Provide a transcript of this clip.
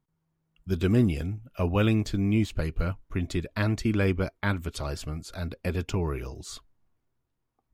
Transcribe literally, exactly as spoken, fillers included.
The Dominion, a Wellington newspaper, printed anti-Labour advertisements and editorials.